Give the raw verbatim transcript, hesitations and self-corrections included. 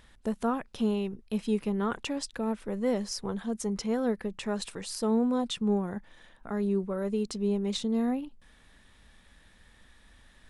The thought came, if you cannot trust God for this when Hudson Taylor could trust for so much more, are you worthy to be a missionary?